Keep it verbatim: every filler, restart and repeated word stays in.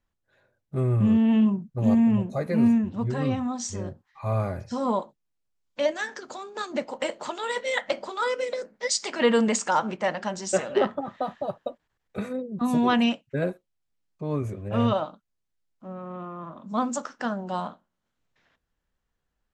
ううん。ん、のがあって、もううん、回転寿司うん、わかり十分で、ます。はい。そう。え、なんかこんなんでこ、え、このレベル、え、このレベル出してくれるんですかみたいな感じですよね。ほそうんまに。ですね。そうですよね。うん。うん。満足感が